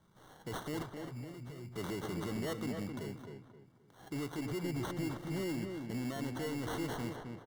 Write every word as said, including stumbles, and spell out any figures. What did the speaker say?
has fortified military positions and weapons depots. It will continue to steer fuel and humanitarian assistance